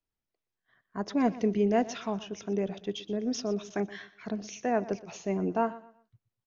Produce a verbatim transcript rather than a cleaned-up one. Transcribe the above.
Азгүй амьтан би найз зохион оршуулган дээр очиж нулимс унагсан харамсалтай явдал болсон юм даа.